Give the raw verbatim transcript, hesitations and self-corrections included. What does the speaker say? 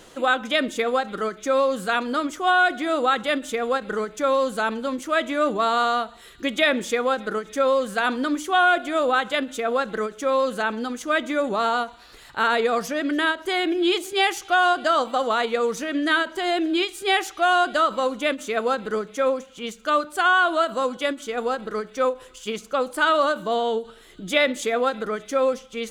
Gdziem się łeb wrócił, za mną śłodziła, gdziem się łeb wrócił, za mną śłodziła. Gdziem się łeb wrócił, za mną śłodziła, gdziem się łeb wrócił, za mną śłodziła. A Jorzym na tym nic nie szkodował, a Jorzym na tym nic nie szkodował. Gdziem się łeb wrócił, ściskał całował, gdziem się łeb wrócił, ściskał całował. Gdziem się łeb wrócił, ściskał